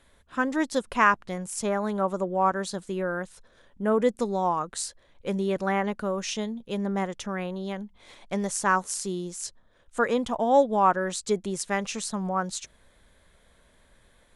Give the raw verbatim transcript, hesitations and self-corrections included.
Hundreds of captains sailing over the waters of the earth noted the logs in the Atlantic Ocean, in the Mediterranean, in the South Seas, for into all waters did these venturesome ones